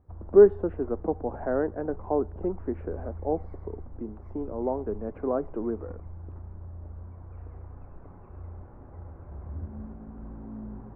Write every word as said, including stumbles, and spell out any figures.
Birds such as the purple heron and the collared kingfisher have also been seen along the naturalized river.